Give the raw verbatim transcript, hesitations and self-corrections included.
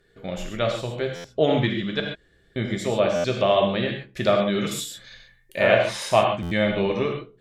konuşuyor. Biraz sohbet. on bir gibi de mümkünse olaysızca dağılmayı planlıyoruz. Eğer farklı bir yöne doğru